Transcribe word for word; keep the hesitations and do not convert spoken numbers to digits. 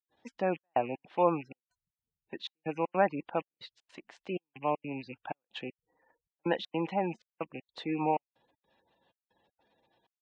Odell informs us that she has already published sixteen volumes of poetry, and that she intends to publish two more.